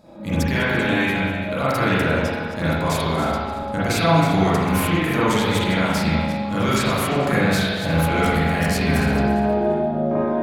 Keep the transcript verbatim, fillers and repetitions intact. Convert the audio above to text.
In het kerkleven, de actualiteit en het pastoraat. Een beschouwend woord, een flinke dosis inspiratie, een rugzak vol kennis en een vleugel in het zingen.